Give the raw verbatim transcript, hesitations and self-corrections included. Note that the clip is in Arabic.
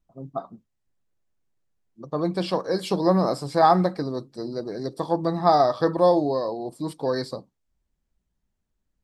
طب انت شو... ايه الشغلانة الأساسية عندك اللي, بت... اللي ب- اللي بتاخد منها خبرة و... وفلوس كويسة؟